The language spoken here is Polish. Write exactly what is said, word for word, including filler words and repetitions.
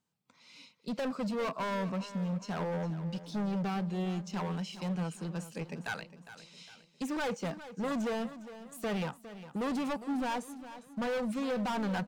I tam chodziło o właśnie ciało bikini bady, ciało na święta, na Sylwestra i tak dalej. I słuchajcie, ludzie, serio, ludzie wokół was mają wyjebane na